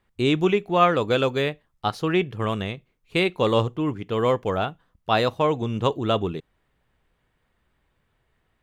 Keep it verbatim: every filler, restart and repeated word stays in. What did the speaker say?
এইবুলি কোৱাৰ লগে লগে আচৰিত ধৰণে সেই কলহটোৰ ভিতৰৰ পৰা পায়সৰ গোন্ধ ওলাবলে